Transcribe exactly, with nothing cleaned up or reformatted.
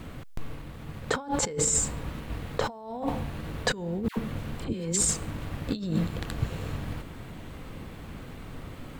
tortoise, to, to, is, e.